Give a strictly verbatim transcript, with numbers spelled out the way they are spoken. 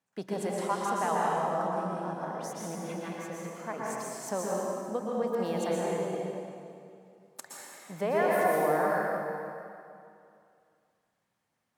because it talks about welcoming others and it connects us to Christ. So look with me as I read. Therefore,